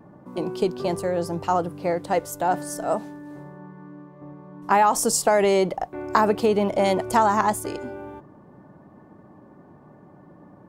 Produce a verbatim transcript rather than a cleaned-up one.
in kid cancers and palliative care type stuff. So I also started advocating in Tallahassee.